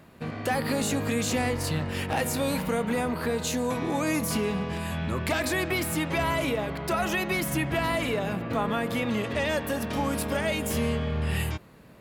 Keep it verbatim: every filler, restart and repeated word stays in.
Так хочу кричать, от своих проблем хочу уйти. Но как же без тебя я, кто же без тебя я? Помоги мне этот путь пройти.